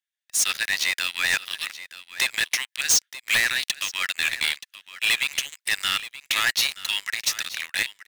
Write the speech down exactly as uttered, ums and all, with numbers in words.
സഹരചയിതാവായ our the Metroplus playwright award നേടുകയും living room എന്ന ട്രാജി comedy ചിത്രത്തിലൂടെ